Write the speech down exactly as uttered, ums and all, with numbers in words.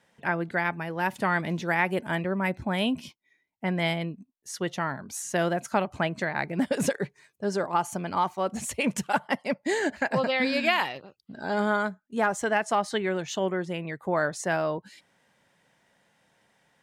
I would grab my left arm and drag it under my plank and then switch arms. So that's called a plank drag. And those are, those are awesome and awful at the same time. Well, there you go. Uh-huh. Yeah. So that's also your shoulders and your core. So